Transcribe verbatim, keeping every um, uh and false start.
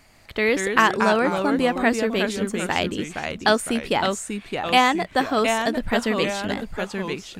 at Lower Columbia Preservation Society, L C P S, and the host of the Preservationist.